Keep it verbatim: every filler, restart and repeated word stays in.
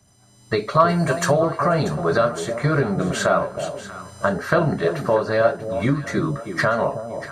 They climbed a tall crane without securing themselves and filmed it for their YouTube channel.